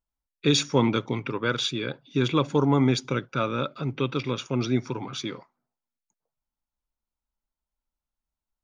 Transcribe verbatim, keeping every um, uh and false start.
És font de controvèrsia i és la forma més tractada en totes les fonts d'informació.